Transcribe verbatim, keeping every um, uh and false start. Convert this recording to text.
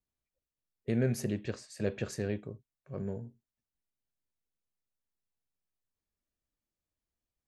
Et même, c'est les pires, c'est la pire série, quoi. Vraiment.